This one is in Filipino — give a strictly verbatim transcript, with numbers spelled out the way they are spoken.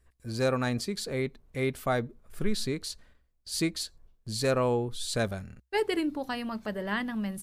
zero nine six eight, eight five three six, six zero seven. Pwede rin po kayong magpadala ng mensahe